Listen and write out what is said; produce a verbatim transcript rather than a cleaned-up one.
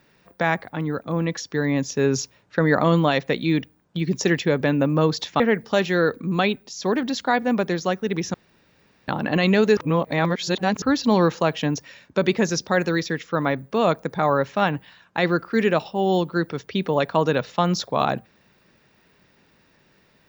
back on your own experiences from your own life that you'd you consider to have been the most fun. Pleasure might sort of describe them, but there's likely to be some on. And I know this no personal reflections, but because as part of the research for my book, The Power of Fun, I recruited a whole group of people. I called it a fun squad.